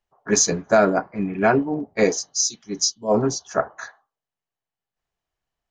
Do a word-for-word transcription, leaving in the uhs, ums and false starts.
Presentada en el álbum es "Secrets Bonus Track".